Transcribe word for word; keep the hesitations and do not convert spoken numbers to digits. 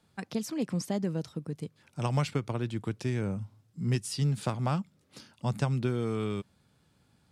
Quels sont les constats de votre côté ? Alors moi, je peux parler du côté euh, médecine, pharma. En termes de